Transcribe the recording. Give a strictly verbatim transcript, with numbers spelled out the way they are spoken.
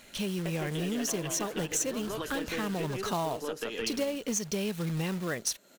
K U E R News in Salt Lake City, I'm Pamela McCall. Today is a day of remembrance